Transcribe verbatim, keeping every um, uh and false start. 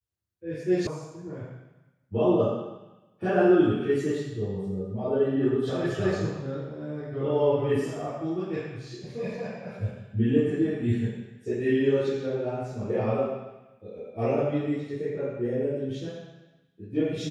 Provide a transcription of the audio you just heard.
PlayStation değil mi? Valla herhalde oydu. PlayStation'da olması lazım. Adam elli yıllık çalışmış abi. PlayStation'dı. Ee, gördüm O gördüm. mis. Akıllılık etmiş. Millete diyor ki senin elli yıla çıkacağına garantim var. Ya adam aradan bir iki tekrar değerlendirmişler. Diyor ki